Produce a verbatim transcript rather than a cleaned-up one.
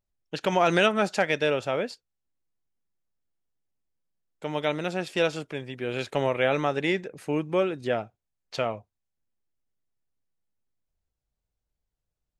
Es como, al menos no es chaquetero, ¿sabes? Como que al menos es fiel a sus principios. Es como Real Madrid, fútbol, ya. Chao.